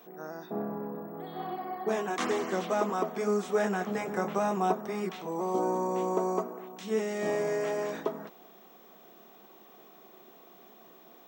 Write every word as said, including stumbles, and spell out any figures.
When I think about my bills, when I think about my people, yeah.